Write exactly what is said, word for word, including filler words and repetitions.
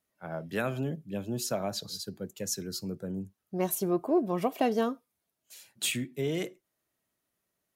Euh, bienvenue, bienvenue Sarah sur ce podcast Leçons Dopamine. Merci beaucoup, bonjour Flavien. Tu es